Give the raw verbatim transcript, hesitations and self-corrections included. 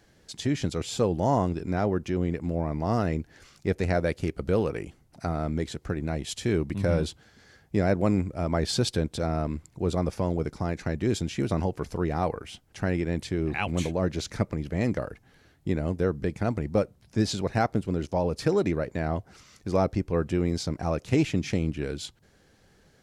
institutions are so long that now we're doing it more online if they have that capability. Um, makes it pretty nice too, because mm-hmm. you know, I had one, uh, my assistant um, was on the phone with a client trying to do this, and she was on hold for three hours trying to get into Ouch. one of the largest companies, Vanguard. You know, they're a big company, but this is what happens when there's volatility right now, is a lot of people are doing some allocation changes